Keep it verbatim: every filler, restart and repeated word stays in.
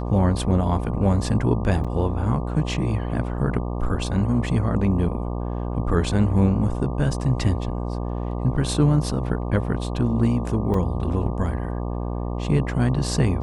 Florence went off at once into a babble of how could she have hurt a person whom she hardly knew, a person whom, with the best intentions, in pursuance of her efforts to leave the world a little brighter, she had tried to save